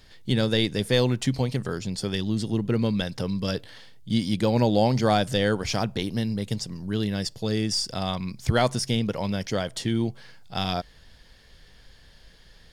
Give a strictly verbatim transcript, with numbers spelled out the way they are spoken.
you know, they, they failed a two-point conversion, so they lose a little bit of momentum, but you, you go on a long drive there. Rashad Bateman making some really nice plays um, throughout this game, but on that drive too. Uh,